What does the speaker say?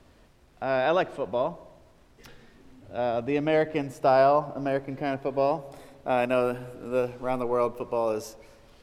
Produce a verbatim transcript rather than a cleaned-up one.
Uh, I like football, uh, the American style, American kind of football. Uh, I know the, around the world football is